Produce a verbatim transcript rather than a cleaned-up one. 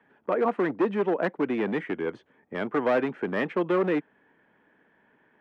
by offering digital equity initiatives and providing financial donations.